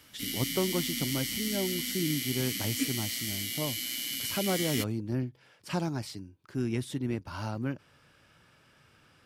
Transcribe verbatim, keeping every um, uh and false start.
어떤 것이 정말 생명수인지를 말씀하시면서 그 사마리아 여인을 사랑하신 그 예수님의 마음을